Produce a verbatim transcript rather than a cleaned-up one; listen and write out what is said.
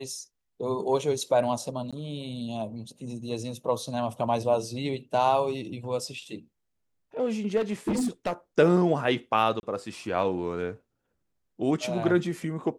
eu- hoje eu espero uma semaninha, uns quinze diazinhos para o cinema ficar mais vazio e tal, e, e vou assistir. Hoje em dia é difícil tá tão hypado pra assistir algo, né? O último É, grande filme que eu